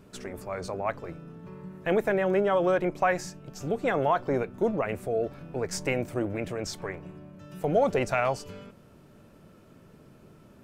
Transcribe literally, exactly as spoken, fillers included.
extreme flows are likely. And with an El Niño alert in place, it's looking unlikely that good rainfall will extend through winter and spring. For more details,